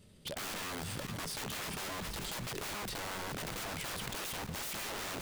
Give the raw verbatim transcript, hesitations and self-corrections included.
out of messaging to keep it into transportation.